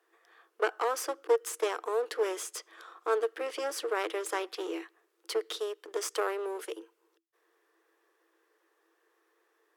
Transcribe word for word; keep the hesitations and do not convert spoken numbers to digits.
but also puts their own twist on the previous writer's idea to keep the story moving.